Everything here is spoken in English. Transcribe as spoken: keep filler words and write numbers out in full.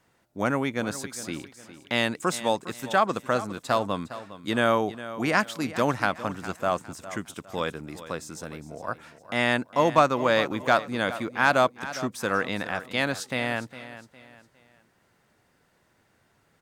When are we going to succeed? And first of all, it's the job of the president to tell them, you know, we actually don't have hundreds of thousands of troops deployed in these places anymore. And, oh, by the way, we've got, you know, if you add up the troops that are in Afghanistan,